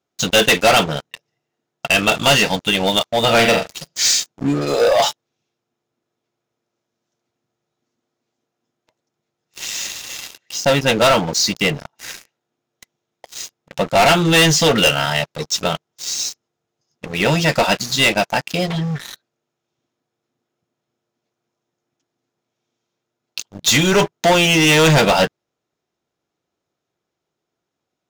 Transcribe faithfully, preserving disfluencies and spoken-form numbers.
ちょっと大体ガラムなんで。え、ま、マジで本当におな、お腹痛かった。うーわ。久々にガラムも空いてえな。やっぱガラムメンソールだな、やっぱ一番。でもよんひゃくはちじゅうえんが高えな。じゅうろっぽん入りでよんひゃくはちじゅう